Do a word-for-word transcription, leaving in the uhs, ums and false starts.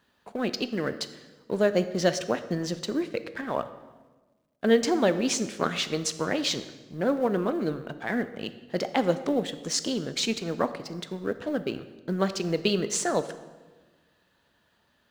quite ignorant, although they possessed weapons of terrific power. And until my recent flash of inspiration, no one among them, apparently, had ever thought of the scheme of shooting a rocket into a repeller beam and lighting the beam itself.